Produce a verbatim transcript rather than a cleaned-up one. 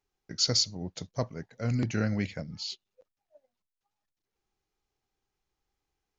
Accessible to public only during weekends.